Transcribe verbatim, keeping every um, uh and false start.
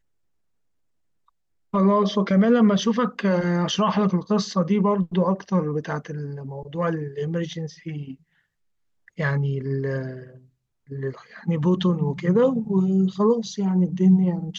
خلاص، وكمان لما اشوفك آه، اشرح لك القصة دي برضو اكتر بتاعت الموضوع الامرجنسي، يعني ال ال- يعني بوتون وكده، وخلاص يعني الدنيا